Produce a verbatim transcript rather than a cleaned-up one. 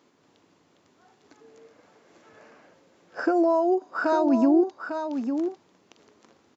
Hello, how you, how you?